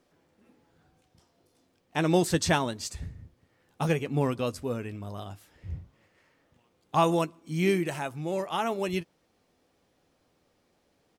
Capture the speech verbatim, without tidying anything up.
And I'm also challenged. I've got to get more of God's word in my life. I want you to have more. I don't want you to